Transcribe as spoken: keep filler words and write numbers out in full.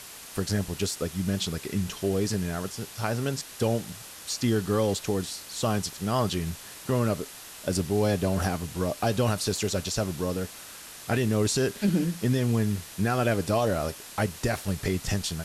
For example, just like you mentioned, like in toys and in advertisements, don't steer girls towards science and technology. And growing up as a boy, I don't have a bro. I don't have sisters. I just have a brother. I didn't notice it. Mm-hmm. And then when, now that I have a daughter, I like, I definitely pay attention.